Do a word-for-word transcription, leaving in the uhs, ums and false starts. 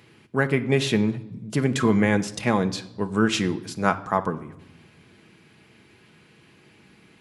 Recognition given to a man's talent or virtue is not properly